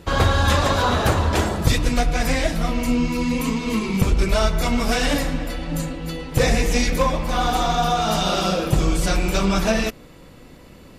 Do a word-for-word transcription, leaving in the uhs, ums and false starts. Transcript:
जितना कहे हम उतना कम है, तहजीबों का तो संगम है।